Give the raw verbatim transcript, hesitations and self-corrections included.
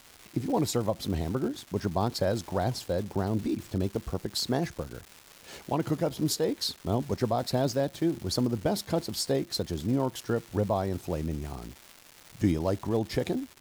If you want to serve up some hamburgers, ButcherBox has grass-fed ground beef to make the perfect smash burger. Want to cook up some steaks? Well, ButcherBox has that too, with some of the best cuts of steak such as New York strip, ribeye, and filet mignon. Do you like grilled chicken?